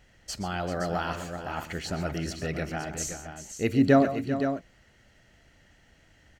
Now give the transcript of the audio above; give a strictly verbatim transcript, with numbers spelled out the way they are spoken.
smile or a laugh after some of these big events. If you don't, if you don't,